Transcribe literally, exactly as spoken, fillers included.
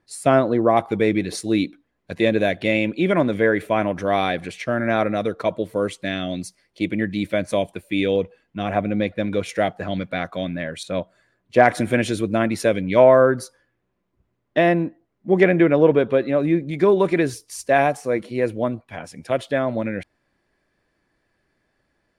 silently rock the baby to sleep at the end of that game, even on the very final drive, just churning out another couple first downs, keeping your defense off the field, not having to make them go strap the helmet back on there. So Jackson finishes with ninety-seven yards. And we'll get into it in a little bit, but, you know, you, you go look at his stats, like he has one passing touchdown, one interception.